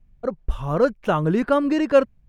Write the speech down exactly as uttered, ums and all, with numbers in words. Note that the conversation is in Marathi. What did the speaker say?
अरे, फारच चांगली कामगिरी कर.